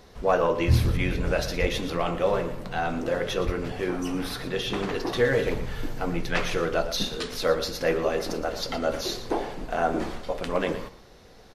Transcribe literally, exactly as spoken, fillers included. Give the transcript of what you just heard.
While all these reviews and investigations are ongoing, um, there are children whose condition is deteriorating, and we need to make sure that the service is stabilised and that it's, and that it's um, up and running.